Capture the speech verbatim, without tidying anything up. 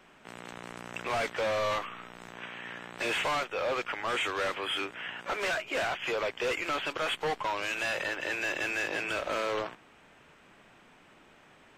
like, uh, as far as the other commercial rappers who, I mean, I, yeah, I feel like that, you know what I'm saying, but I spoke on it in that, in, in the, in the, in the, uh,